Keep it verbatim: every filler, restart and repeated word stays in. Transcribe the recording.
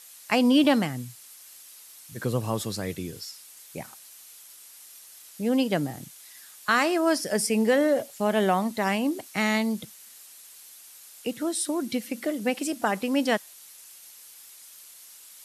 I need a man. because of how society is. Yeah, you need a man. I was a single for a long time and it was so difficult. मैं किसी party में जा